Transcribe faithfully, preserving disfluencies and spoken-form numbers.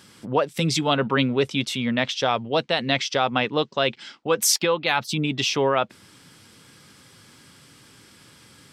what things you want to bring with you to your next job, what that next job might look like, what skill gaps you need to shore up.